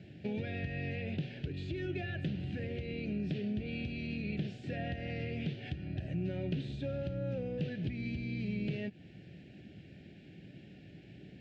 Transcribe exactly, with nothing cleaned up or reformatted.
Way, but you got some things you need to say, and I was so